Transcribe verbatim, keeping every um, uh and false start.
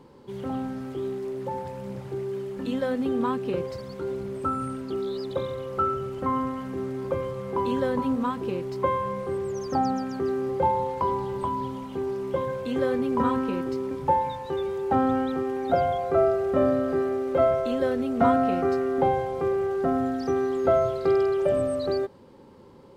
E-learning market. E-learning market. E-learning market. E-learning market.